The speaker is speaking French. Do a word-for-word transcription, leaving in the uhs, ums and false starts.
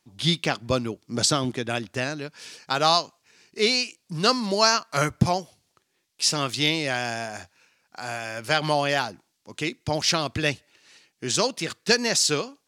Guy Carbonneau, me semble que dans le temps. Là. Alors, et nomme-moi un pont qui s'en vient à, à, vers Montréal. OK? Pont Champlain. Eux autres, ils retenaient ça.